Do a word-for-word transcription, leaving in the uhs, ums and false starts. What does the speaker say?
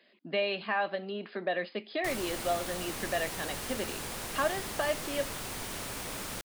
they have a need for better security as well as a need for better connectivity. How does five G